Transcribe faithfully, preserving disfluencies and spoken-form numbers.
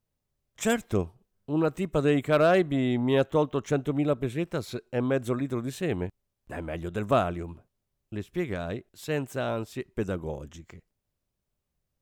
Certo, una tipa dei Caraibi mi ha tolto centomila pesetas e mezzo litro di seme. È meglio del Valium, le spiegai senza ansie pedagogiche.